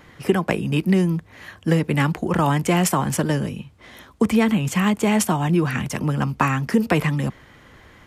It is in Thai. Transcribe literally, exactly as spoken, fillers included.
ขึ้นออกไปอีกนิดนึงเลยไปน้ำพุร้อนแจ้ซ้อนซะเลยอุทยานแห่งชาติแจ้ซ้อนอยู่ห่างจากเมืองลำปางขึ้นไปทางเหนือ